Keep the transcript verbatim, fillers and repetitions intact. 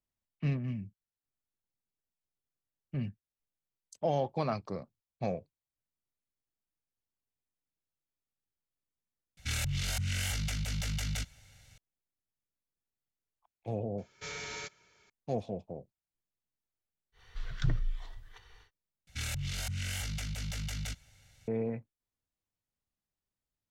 うんうん。うん。おー、コナン君。ほう。おー、ほうほうほう。えー、